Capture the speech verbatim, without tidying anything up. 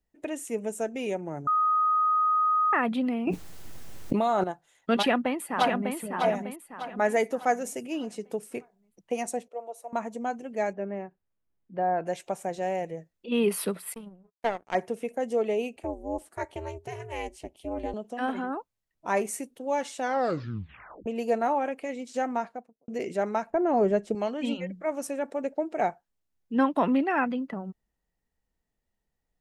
depressiva, sabia, mano? Verdade, né? Mana, Não mas, tinha pensado, tinha mas, pensado, tinha é, pensado. mas aí tu faz o seguinte, tu fica, tem essas promoções mais de madrugada, né? Da, das passagens aéreas. Isso, sim. Então, aí tu fica de olho aí que eu vou ficar aqui na internet, aqui olhando também. Aham. Aí se tu achar, me liga na hora que a gente já marca pra poder. Já marca não, eu já te mando o dinheiro Sim. pra você já poder comprar. Não combinado, então.